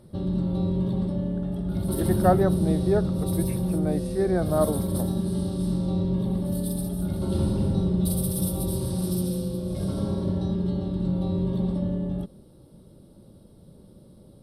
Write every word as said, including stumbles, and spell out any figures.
Великолепный век, заключительная серия на русском.